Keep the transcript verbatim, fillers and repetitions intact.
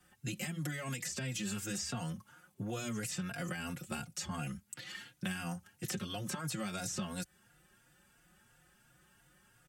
The embryonic stages of this song were written around that time. Now, it took a long time to write that song.